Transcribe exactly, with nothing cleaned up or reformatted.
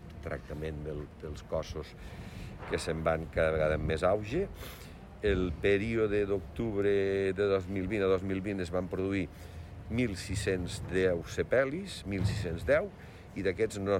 tractament del, dels cossos que se'n van cada vegada amb més auge. El període d'octubre de dos mil vint a dos mil vint es van produir mil sis-cents deu sepel·lis, mil sis-cents deu, i d'aquests no